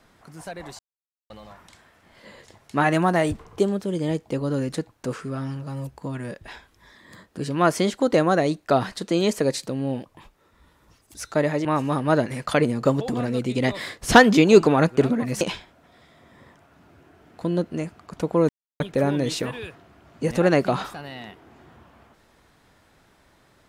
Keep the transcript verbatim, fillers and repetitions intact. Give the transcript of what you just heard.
崩されるしのな。まあでまだいってんも取れてないってことでちょっと不安が残る。どうしよう。まあ選手交代はまだいいか。ちょっとイニエスタがちょっともう疲れ始め、まあまあまだね、彼には頑張ってもらわないといけない。さんじゅうにおくも払ってるからね。こんなね、ところでやってらんないでしょ。いや、取れないか。